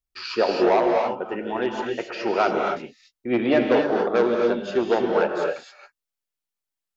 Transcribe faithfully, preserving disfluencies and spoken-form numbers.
Xelgual, patrimonis exogàmics, i vivien del conreu intensiu del moresc.